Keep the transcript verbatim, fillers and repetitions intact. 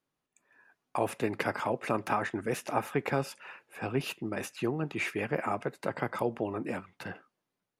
Auf den Kakaoplantagen Westafrikas verrichten meist Jungen die schwere Arbeit der Kakaobohnenernte.